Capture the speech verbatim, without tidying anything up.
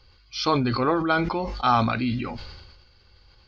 Son de color blanco a amarillo.